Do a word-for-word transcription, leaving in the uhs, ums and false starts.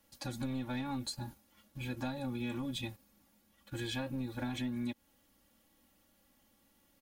To zdumiewające, że dają je ludzie, którzy żadnych wrażeń nie